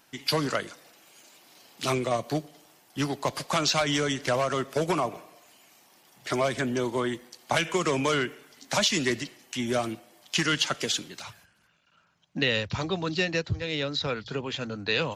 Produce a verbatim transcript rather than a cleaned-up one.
조율하여 남과 북, 미국과 북한 사이의 대화를 복원하고 평화협력의 발걸음을 다시 내딛기 위한 길을 찾겠습니다. 네, 방금 문재인 대통령의 연설 들어보셨는데요.